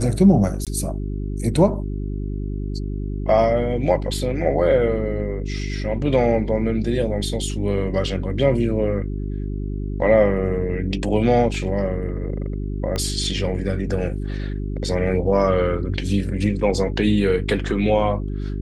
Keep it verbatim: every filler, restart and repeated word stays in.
Exactement, ouais, c'est ça. Et toi? Bah, euh, moi, personnellement, ouais, euh, je suis un peu dans, dans le même délire, dans le sens où euh, bah, j'aimerais bien vivre euh, voilà, euh, librement, tu vois. Euh, voilà, si si j'ai envie d'aller dans, dans un endroit, euh, de vivre, vivre dans un pays euh, quelques mois